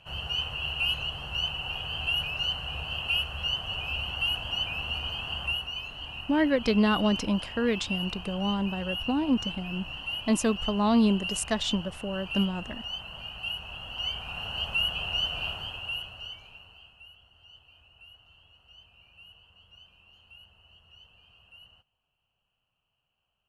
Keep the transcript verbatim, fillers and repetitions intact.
Margaret did not want to encourage him to go on by replying to him, and so prolonging the discussion before the mother.